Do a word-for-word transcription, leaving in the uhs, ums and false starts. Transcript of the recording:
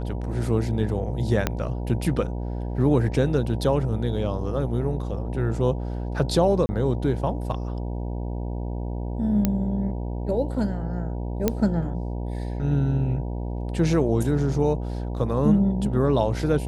就不是说是那种演的，就剧本如果是真的就教成那个样子，那有没有一种可能就是说他教的没有对方法？嗯，有可能有可能嗯，就是我就是说可能就比如说老师在